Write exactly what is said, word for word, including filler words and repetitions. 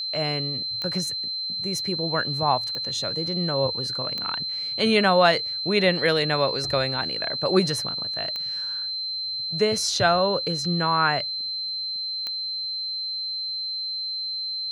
and because these people weren't involved with the show. They didn't know what was going on. And you know what? We didn't really know what was going on either, but we just went with it. This show is not